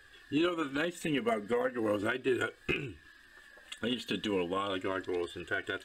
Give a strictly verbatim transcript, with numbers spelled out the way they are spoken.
You know, the nice thing about gargoyles, I did a, I used to do a lot of gargoyles. In fact, that's